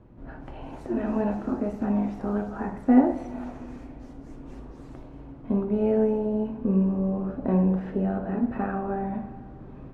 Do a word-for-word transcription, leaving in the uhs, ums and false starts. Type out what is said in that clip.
Okay, so now I'm going to focus on your solar plexus and really move and feel that power